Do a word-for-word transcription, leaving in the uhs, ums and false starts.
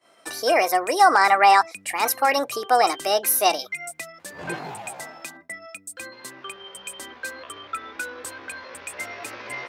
Here is a real monorail transporting people in a big city.